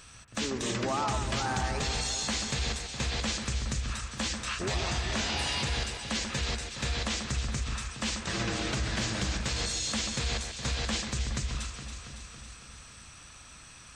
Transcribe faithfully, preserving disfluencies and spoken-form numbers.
to the wildlife.